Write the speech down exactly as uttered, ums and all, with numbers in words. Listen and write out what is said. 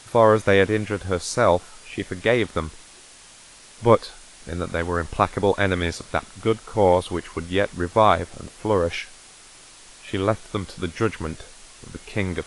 As far as they had injured herself, she forgave them. But, in that they were implacable enemies of that good cause which would yet revive and flourish, she left them to the judgment of the King of